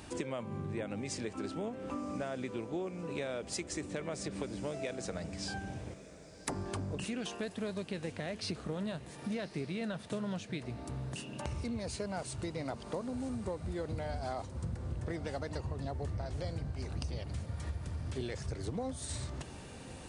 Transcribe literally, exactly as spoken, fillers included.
σύστημα διανομής ηλεκτρισμού να λειτουργούν για ψήξη, θέρμανση, φωτισμό και άλλες ανάγκες. Ο κύριος Πέτρου εδώ και δεκαέξι χρόνια διατηρεί ένα αυτόνομο σπίτι. Είμαι σε ένα σπίτι αυτόνομο, το οποίο πριν δεκαπέντε χρόνια από τα δεν υπήρχε ηλεκτρισμός.